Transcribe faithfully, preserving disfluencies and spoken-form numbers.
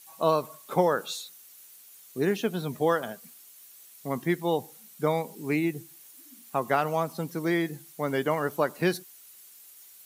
of course. Leadership is important. When people don't lead how God wants them to lead, when they don't reflect His